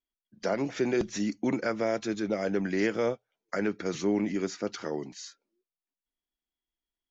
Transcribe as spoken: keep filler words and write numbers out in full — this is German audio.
Dann findet sie unerwartet in einem Lehrer eine Person ihres Vertrauens.